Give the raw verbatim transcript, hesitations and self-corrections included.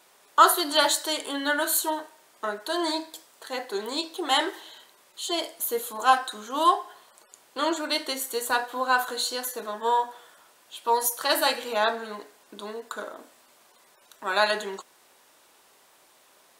Ensuite, j'ai acheté une lotion, un tonique, très tonique même, chez Sephora toujours. Donc, je voulais tester ça pour rafraîchir. C'est vraiment, je pense, très agréable. Donc, euh, voilà, elle a dû me...